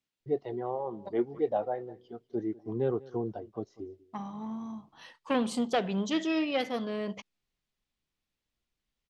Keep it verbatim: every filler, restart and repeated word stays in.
그게 되면 외국에 나가 있는 기업들이 국내로 들어온다 이거지. 아, 그럼 진짜 민주주의에서는